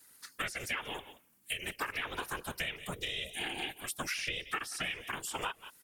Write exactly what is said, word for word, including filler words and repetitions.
Noi sentiamo e ne parliamo da tanto tempo di eh, questa uscita sempre, insomma,